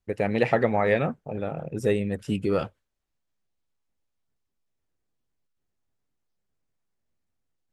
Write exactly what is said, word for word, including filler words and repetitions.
بتعملي حاجة معينة ولا زي ما تيجي بقى؟